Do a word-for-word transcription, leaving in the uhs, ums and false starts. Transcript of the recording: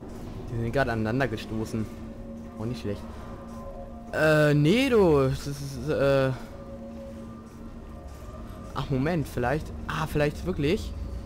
Die sind gerade aneinander gestoßen. Auch nicht schlecht. Äh, nee, du. Das ist, äh... Ach, Moment, vielleicht... Ah, vielleicht wirklich...